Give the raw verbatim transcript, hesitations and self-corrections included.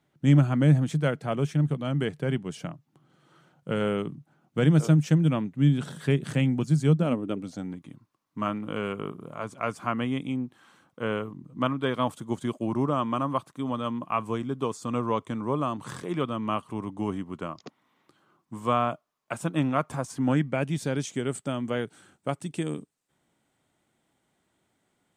میگم همه همیشه در تلاش اینم که آدم بهتری باشم، ولی مثلا چه میدونم خنگ بازی زیاد در آوردم تو زندگیم. من از از همه این منو دقیقاً گفتی گفتی غرورم. منم وقتی که اومدم اوایل داستان راک ان رولم خیلی آدم مغرور و گوهی بودم و اصلا انقدر تصمیمای بدی سرش گرفتم و وقتی که